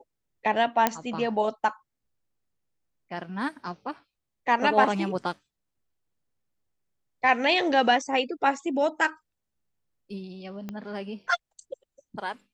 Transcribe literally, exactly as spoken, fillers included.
Karena pasti apa? Dia botak. Karena apa? Karena apa pasti orang yang botak. Karena yang nggak basah itu pasti botak. Iya bener lagi. Serat.